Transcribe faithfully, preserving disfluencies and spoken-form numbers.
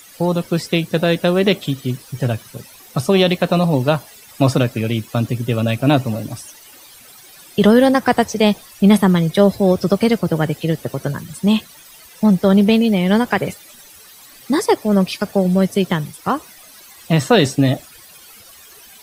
購読していただいた上で聞いていただくと。まあ、そういうやり方の方が、おそらくより一般的ではないかなと思います。いろいろな形で皆様に情報を届けることができるってことなんですね。本当に便利な世の中です。なぜこの企画を思いついたんですか？え、そうですね。